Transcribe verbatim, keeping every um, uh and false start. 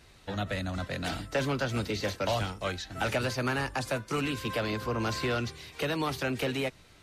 Una pena, una pena. Tens moltes notícies per oh, això. Oh, el cap de setmana ha estat prolífic amb informacions que demostren que el dia...